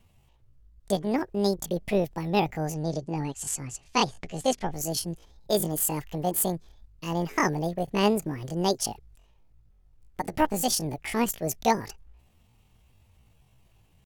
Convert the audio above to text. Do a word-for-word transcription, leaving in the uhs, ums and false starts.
did not need to be proved by miracles and needed no exercise of faith, because this proposition is in itself convincing and in harmony with man's mind and nature. But the proposition that Christ was God